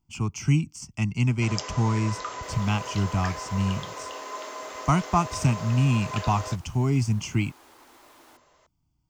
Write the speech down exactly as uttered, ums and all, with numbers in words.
special treats and innovative toys to match your dog's needs. BarkBox sent me a box of toys and treats.